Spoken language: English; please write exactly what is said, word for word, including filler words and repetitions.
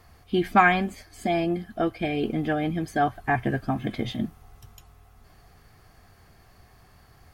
He finds Sang okay, enjoying himself after the competition.